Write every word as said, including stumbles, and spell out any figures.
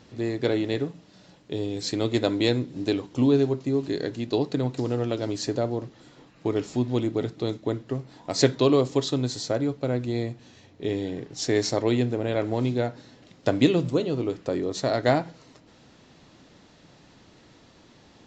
de Carabineros, eh, sino que también de los clubes deportivos, que aquí todos tenemos que ponernos la camiseta por, por el fútbol y por estos encuentros, hacer todos los esfuerzos necesarios para que eh, se desarrollen de manera armónica también los dueños de los estadios. O sea, acá